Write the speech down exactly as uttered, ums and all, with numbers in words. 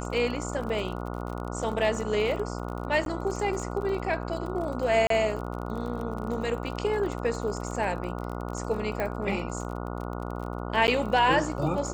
eles também são brasileiros, mas não conseguem se comunicar com todo mundo. É um número pequeno de pessoas que sabem se comunicar com eles. Aí o básico você